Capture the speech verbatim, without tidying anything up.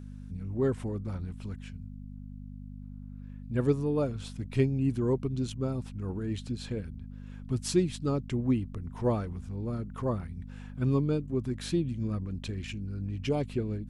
and wherefore thine affliction? Nevertheless the king neither opened his mouth nor raised his head, but ceased not to weep and cry with a loud crying, and lament with exceeding lamentation, and ejaculate